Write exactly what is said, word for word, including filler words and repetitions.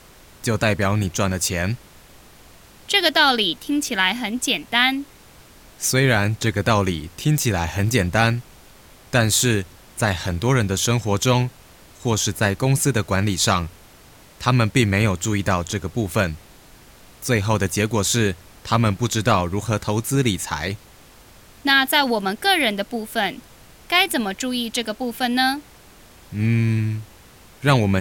就代表你赚了钱。这个道理听起来很简单。虽然这个道理听起来很简单，但是在很多人的生活中，或是在公司的管理上，他们并没有注意到这个部分。最后的结果是，他们不知道如何投资理财。那在我们个人的部分，该怎么注意这个部分呢？嗯，让我们